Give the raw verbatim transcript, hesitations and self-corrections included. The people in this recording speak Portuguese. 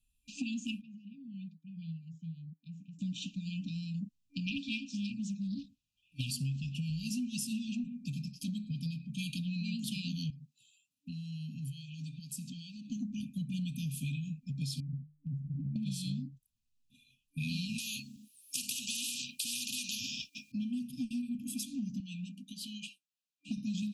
influenciaria muito pra mim, assim, essa questão de, tipo, não tá, tá bem quente, né, que você falou? Isso, mas assim mesmo, tem que ter conta, né, porque todo mundo sabe o valor de pode ser tirado para complementar a feira da pessoa. Uhum. Mas, e também que agradar no meu carreira profissional também, né, porque se a gente